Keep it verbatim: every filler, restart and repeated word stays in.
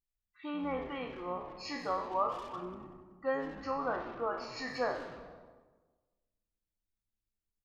黑内贝格是德国图林根州的一个市镇。